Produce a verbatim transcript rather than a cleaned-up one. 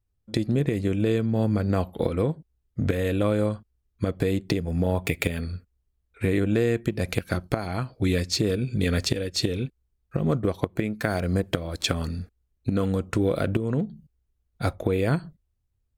Tic me reco lee mo manok olo ber loyo ma pe itimo mo keken. Reyo lee pi dakika apar wiyo acel nino acel acel romo dwoko piny kare me to con, nongo two adunu, akwia,